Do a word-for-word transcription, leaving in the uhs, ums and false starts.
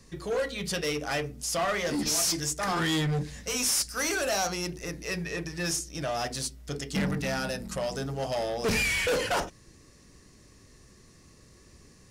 record you today. I'm sorry if He's you want me to stop. Screaming. He's screaming at me, and, and, and, and it just, you know, I just put the camera down and crawled into a hole. And